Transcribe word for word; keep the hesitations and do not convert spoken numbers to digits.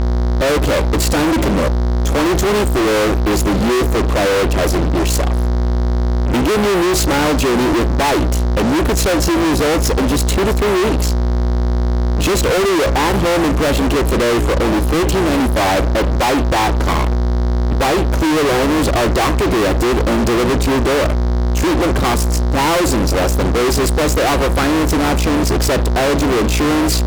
Okay, it's time to commit. twenty twenty-four is the year for prioritizing yourself. Begin your new smile journey with Byte, and you can start seeing results in just two to three weeks. Just order your at-home impression kit today for only fourteen ninety-five at byte dot com. Byte clear aligners are doctor-directed and delivered to your door. Treatment costs thousands less than braces, plus they offer financing options, accept eligible insurance,